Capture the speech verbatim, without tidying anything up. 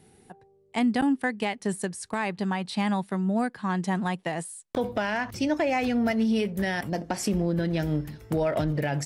And don't forget to subscribe to my channel for more content like this. Ito pa, sino kaya yung manhid na nagpasimuno niyang war on drugs